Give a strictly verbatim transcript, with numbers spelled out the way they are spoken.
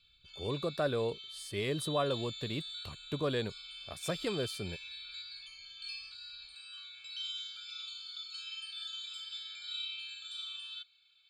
కోల్కతాలో సేల్స్ వాళ్ళ ఒత్తిడి తట్టుకోలేను, అసహ్యం వేస్తుంది.